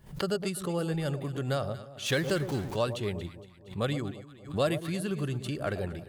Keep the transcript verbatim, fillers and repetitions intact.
దత్తత తీసుకోవాలని అనుకుంటున్న షెల్టర్కు కాల్ చేయండి మరియు వారి ఫీజుల గురించి అడగండి.